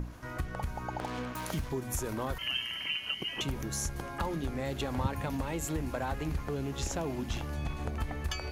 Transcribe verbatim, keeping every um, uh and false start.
E por dezenove motivos, a Unimed é a marca mais lembrada em plano de saúde.